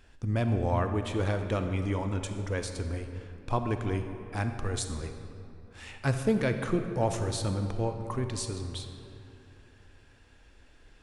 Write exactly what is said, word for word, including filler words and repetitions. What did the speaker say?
The memoir which you have done me the honor to address to me, publicly and personally. I think I could offer some important criticisms.